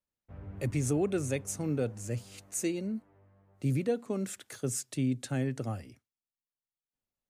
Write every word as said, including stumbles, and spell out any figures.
Episode sechshundertsechzehn Die Wiederkunft Christi Teil drei